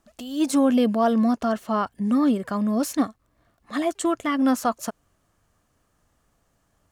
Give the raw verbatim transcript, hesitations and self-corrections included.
यति जोडले बल मतर्फ नहिर्काउनुहोस् न। मलाई चोट लाग्न सक्छ।